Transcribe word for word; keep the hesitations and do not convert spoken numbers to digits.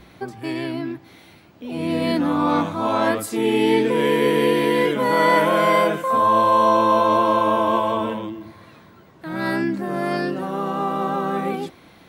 Him in our hearts he liveth on, and the light